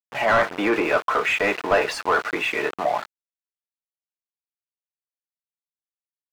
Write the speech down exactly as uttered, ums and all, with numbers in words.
inherent beauty of crocheted lace were appreciated more.